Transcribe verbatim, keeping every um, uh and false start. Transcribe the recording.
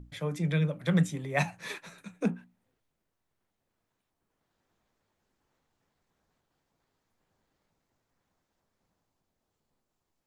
时候竞争怎么这么激烈？